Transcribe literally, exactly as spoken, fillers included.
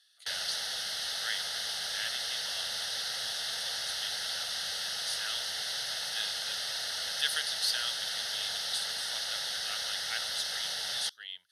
difference in sound between me and just fucked up because I'm like, I don't scream, you scream,